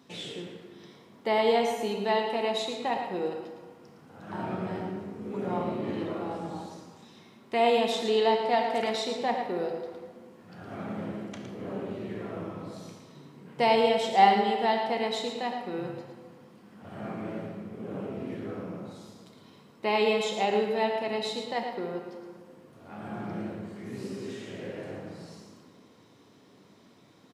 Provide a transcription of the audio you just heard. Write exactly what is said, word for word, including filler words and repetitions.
Teljes szívvel keresitek őt? Amen. Uram, irgalmaz. Teljes lélekkel keresitek őt? Amen. Uram, irgalmaz. Teljes elmével keresitek őt? Amen. Uram, irgalmaz. Teljes erővel keresitek őt?